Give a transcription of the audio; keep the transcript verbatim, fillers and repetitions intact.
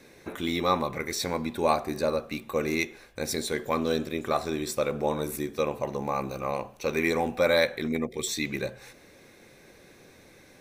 clima, ma perché siamo abituati già da piccoli, nel senso che quando entri in classe devi stare buono e zitto e non far domande, no? Cioè devi rompere il meno possibile.